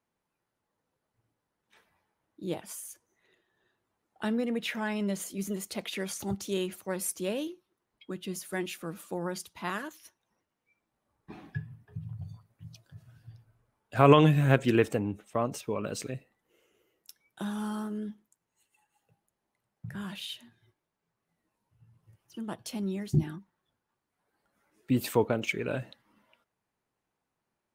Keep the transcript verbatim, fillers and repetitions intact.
Yes. I'm going to be trying this, using this texture Sentier Forestier, which is French for forest path. How long have you lived in France for, Leslie? Um, gosh, it's been about ten years now. Beautiful country, though.